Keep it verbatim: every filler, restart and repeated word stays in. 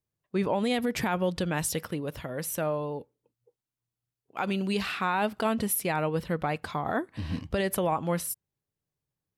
We've only ever traveled domestically with her. So, I mean, we have gone to Seattle with her by car, mm-hmm. but it's a lot more